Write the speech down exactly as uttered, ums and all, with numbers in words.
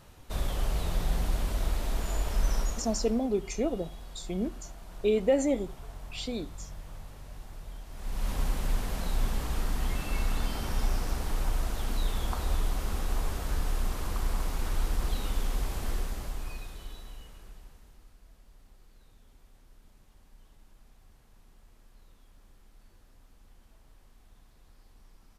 Essentiellement de Kurdes, sunnites, et d'Azéris, chiites.